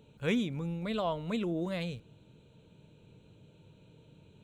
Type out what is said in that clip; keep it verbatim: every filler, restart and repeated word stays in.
เฮ้ยมึงไม่ลองไม่รู้ไง